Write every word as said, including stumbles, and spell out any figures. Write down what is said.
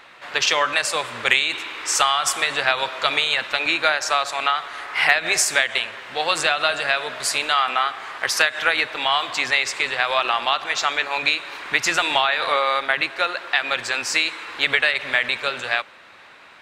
The shortness of breath, सांस में जो है वो कमी या तंगी का एहसास होना, हैवी स्वेटिंग, बहुत ज़्यादा जो है वो पसीना आना एटसेट्रा, ये तमाम चीज़ें इसके जो है वो अलामात में शामिल होंगी। Which is a medical emergency, ये बेटा एक मेडिकल जो है